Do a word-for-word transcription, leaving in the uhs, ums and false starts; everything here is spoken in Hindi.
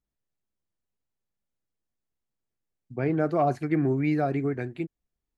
भाई ना तो आजकल की मूवीज आ रही कोई ढंग की,